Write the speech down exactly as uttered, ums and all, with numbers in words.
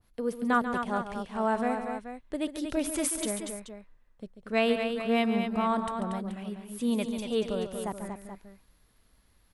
It was not the Kelpie, however, but the keeper's sister, the great, grim, gaunt woman I had seen at table at supper.